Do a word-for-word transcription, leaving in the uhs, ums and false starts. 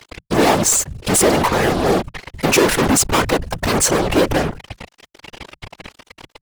"Yes," he said inquiringly, and drew from his pocket a pencil and paper.